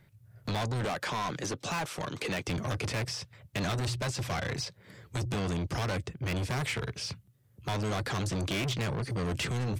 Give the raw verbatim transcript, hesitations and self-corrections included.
Modeler dot com is a platform connecting architects and other specifiers with building product manufacturers. Modeler dot com's engaged network of over two hundred